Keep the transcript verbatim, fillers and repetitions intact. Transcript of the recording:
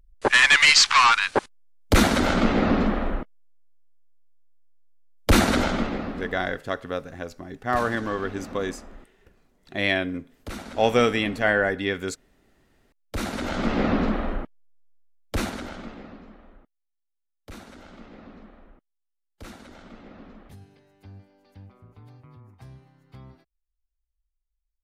Enemy spotted. The guy I've talked about that has my power hammer over his place. And although the entire idea of this